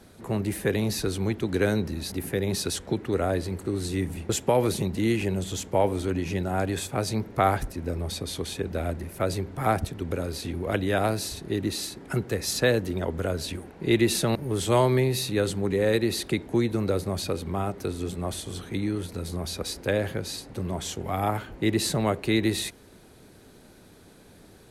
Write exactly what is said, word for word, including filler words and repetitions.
com diferenças muito grandes, diferenças culturais inclusive. Os povos indígenas, os povos originários fazem parte da nossa sociedade, fazem parte do Brasil. Aliás, eles antecedem ao Brasil. Eles são os homens e as mulheres que cuidam das nossas matas, dos nossos rios, das nossas terras, do nosso ar. Eles são aqueles